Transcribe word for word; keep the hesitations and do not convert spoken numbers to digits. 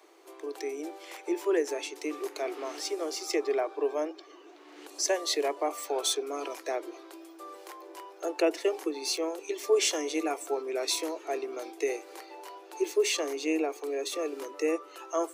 protéines, il faut les acheter localement. Sinon, si c'est de la provente, ça ne sera pas forcément rentable. En quatrième position, il faut changer la formulation alimentaire. Il faut changer la formulation alimentaire en